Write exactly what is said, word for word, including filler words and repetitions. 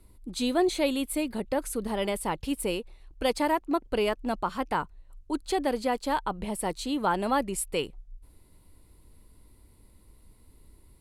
जीवनशैलीचे घटक सुधारण्यासाठीचे प्रचारात्मक प्रयत्न पाहता उच्च दर्जाच्या अभ्यासाची वानवा दिसते.